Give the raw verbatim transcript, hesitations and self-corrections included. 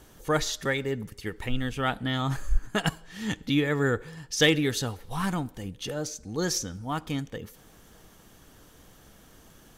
frustrated with your painters right now? Do you ever say to yourself, why don't they just listen? Why can't they